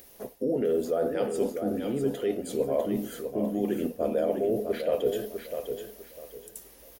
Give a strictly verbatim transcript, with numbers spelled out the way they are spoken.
ohne sein Herzogtum je betreten zu haben, und wurde in Palermo bestattet.